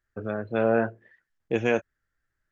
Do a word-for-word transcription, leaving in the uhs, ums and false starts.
O sea, esa, esa